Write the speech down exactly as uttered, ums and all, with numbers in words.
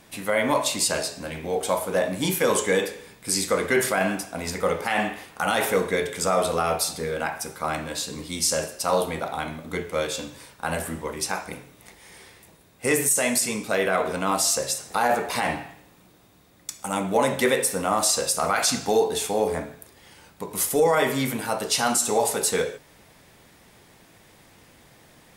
Thank you very much, he says, and then he walks off with it, and he feels good because he's got a good friend and he's got a pen, and I feel good because I was allowed to do an act of kindness, and he says, tells me that I'm a good person, and everybody's happy. Here's the same scene played out with a narcissist. I have a pen and I want to give it to the narcissist. I've actually bought this for him, but before I've even had the chance to offer to it,